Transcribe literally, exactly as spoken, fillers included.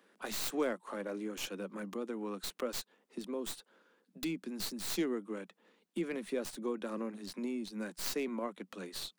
I swear, cried Alyosha, that my brother will express his most deep and sincere regret, even if he has to go down on his knees in that same marketplace.